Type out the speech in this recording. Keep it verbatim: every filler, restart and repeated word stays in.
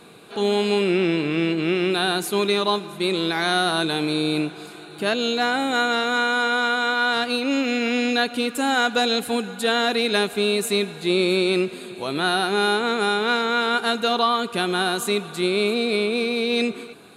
يقوم الناس لرب العالمين كلا إن كتاب الفجار لفي سجين وما أدراك ما سجين